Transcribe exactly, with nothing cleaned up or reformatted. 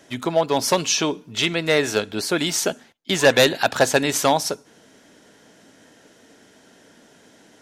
du commandant Sancho Jiménez de Solís, Isabelle après sa naissance.